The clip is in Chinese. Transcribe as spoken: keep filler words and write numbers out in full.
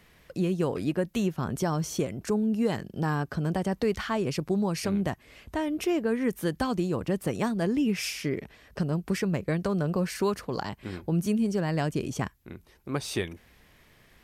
也有一个地方叫显忠院，那可能大家对它也是不陌生的，但这个日子到底有着怎样的历史，可能不是每个人都能够说出来。我们今天就来了解一下。嗯，那么显